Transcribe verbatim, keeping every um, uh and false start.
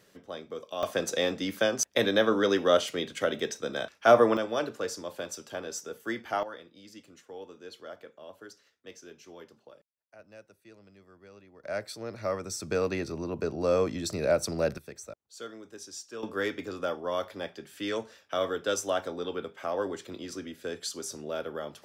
playing both offense and defense, and it never really rushed me to try to get to the net. However, when I wanted to play some offensive tennis, the free power and easy control that this racket offers makes it a joy to play. At net, the feel and maneuverability were excellent. However, the stability is a little bit low. You just need to add some lead to fix that. Serving with this is still great because of that raw connected feel. However, it does lack a little bit of power, which can easily be fixed with some lead around